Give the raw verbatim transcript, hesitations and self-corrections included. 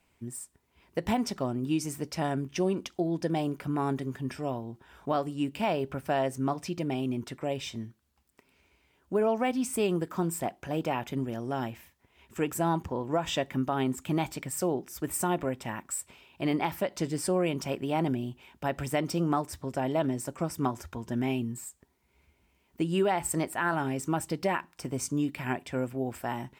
The Pentagon uses the term Joint All-Domain Command and Control, while the U K prefers multi-domain integration. We're already seeing the concept played out in real life. For example, Russia combines kinetic assaults with cyber attacks in an effort to disorientate the enemy by presenting multiple dilemmas across multiple domains. The U S and its allies must adapt to this new character of warfare